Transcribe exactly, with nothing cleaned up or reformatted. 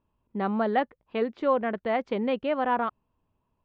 நம்ம luck health show நடத்த சென்னைக்கே வராராம்.